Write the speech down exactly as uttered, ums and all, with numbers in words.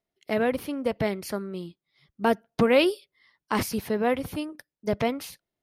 Everything depends on me, but pray as if everything depends